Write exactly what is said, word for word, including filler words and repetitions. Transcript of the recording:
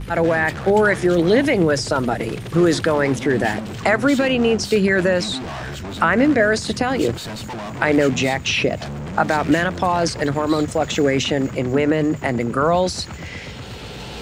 out of whack, or if you're living with somebody who is going through that. Everybody needs to hear this. I'm embarrassed to tell you, I know jack shit about menopause and hormone fluctuation in women and in girls.